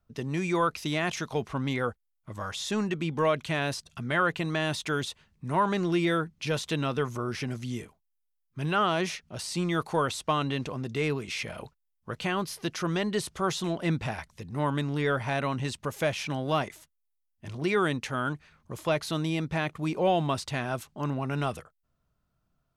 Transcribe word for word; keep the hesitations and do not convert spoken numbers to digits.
the New York theatrical premiere of our soon-to-be-broadcast American Masters, Norman Lear, Just Another Version of You. Minaj, a senior correspondent on The Daily Show, recounts the tremendous personal impact that Norman Lear had on his professional life, and Lear, in turn, reflects on the impact we all must have on one another.